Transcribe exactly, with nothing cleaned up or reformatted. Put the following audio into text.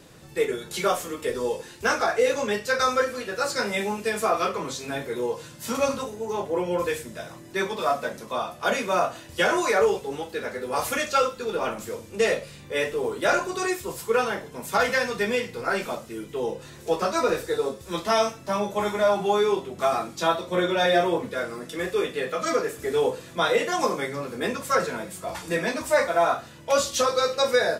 てる気がするけど、なんか英語めっちゃ頑張りすぎて確かに英語の点数上がるかもしれないけど数学と国語がボロボロですみたいなっていうことがあったりとか、あるいはやろうやろうと思ってたけど忘れちゃうってことがあるんですよ。で、えーと、やることリストを作らないことの最大のデメリットは何かっていうと、こう例えばですけど単語これぐらい覚えようとかチャートこれぐらいやろうみたいなのを決めといて、例えばですけど、まあ、英単語の勉強なんてめんどくさいじゃないですか。でめんどくさいからよしチャートやったぜ